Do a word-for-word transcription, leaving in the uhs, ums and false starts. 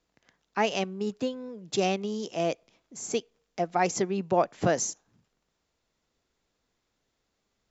I am meeting Jannie at Sikh Advisory Board first